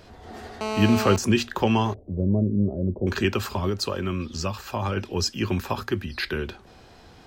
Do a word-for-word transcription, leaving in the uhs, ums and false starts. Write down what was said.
Jedenfalls nicht, wenn man Ihnen eine konkrete Frage zu einem Sachverhalt aus Ihrem Fachgebiet stellt.